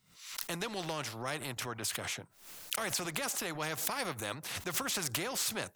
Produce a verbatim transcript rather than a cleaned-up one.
And then we'll launch right into our discussion. All right, so the guests today, we'll have five of them. The first is Gail Smith.